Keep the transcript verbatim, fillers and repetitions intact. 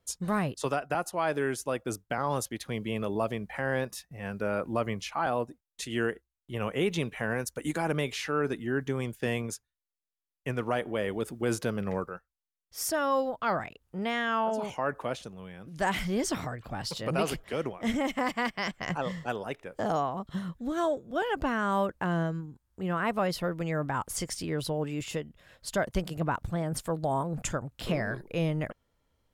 Right. So that that's why there's like this balance between being a loving parent and a loving child to your, you know, aging parents, but you got to make sure that you're doing things in the right way with wisdom and order. So, all right, now... That's a hard question, Luann. That is a hard question. But that was a good one. I, I liked it. Oh, well, what about, um, you know, I've always heard when you're about sixty years old, you should start thinking about plans for long-term care in